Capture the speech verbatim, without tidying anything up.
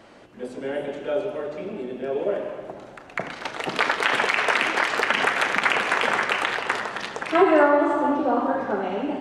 Miss America twenty fourteen, Nina Del Lauren. Hi girls, thank you all for coming.